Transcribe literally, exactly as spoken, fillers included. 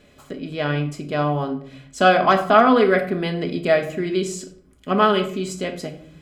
that you're going to go on. So I thoroughly recommend that you go through this. I'm only a few steps